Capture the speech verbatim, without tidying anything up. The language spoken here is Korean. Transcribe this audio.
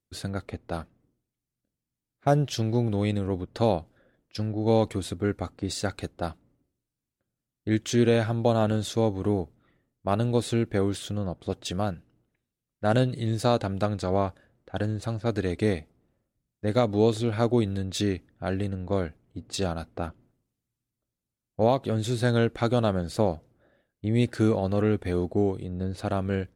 생각했다. 한 중국 노인으로부터 중국어 교습을 받기 시작했다. 일주일에 한 번 하는 수업으로 많은 것을 배울 수는 없었지만 나는 인사 담당자와 다른 상사들에게 내가 무엇을 하고 있는지 알리는 걸 잊지 않았다. 어학 연수생을 파견하면서 이미 그 언어를 배우고 있는 사람을